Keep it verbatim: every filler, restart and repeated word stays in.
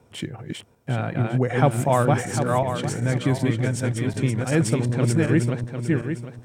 you. Uh, how far they're all. And that gives me a good sense of the team. I had someone come to me recently.